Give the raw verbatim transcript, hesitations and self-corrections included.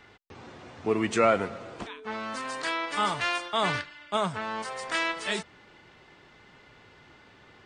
What are we driving? Uh, uh, uh. Hey.